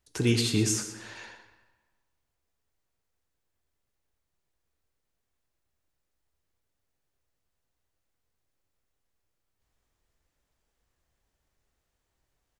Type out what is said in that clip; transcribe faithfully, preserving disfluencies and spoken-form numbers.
Triste isso.